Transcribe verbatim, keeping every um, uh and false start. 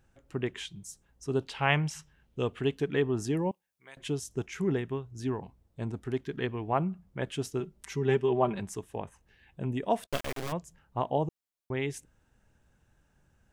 predictions. So the times the predicted label zero matches the true label zero, and the predicted label one matches the true label one, and so forth. And the off diagonals are all the ways